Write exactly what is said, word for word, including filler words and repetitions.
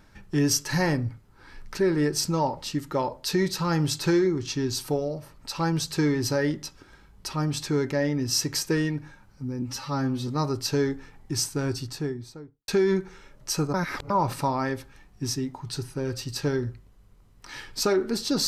is ten. Clearly it's not. You've got two times two, which is four, times two is eight, times two again is sixteen, and then times another two is thirty-two. So two to the power five is equal to thirty-two. So let's just